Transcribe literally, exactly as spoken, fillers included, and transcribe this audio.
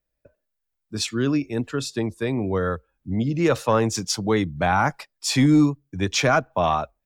this really interesting thing where media finds its way back to the chatbot